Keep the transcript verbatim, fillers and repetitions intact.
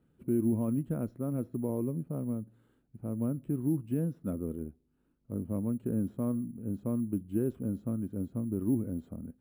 به روحانی که اصلا هست با حالا میفرمایند میفرمایند که روح جنس نداره و میفرمایند که انسان انسان به جسم انسان نیست، انسان به روح انسانه.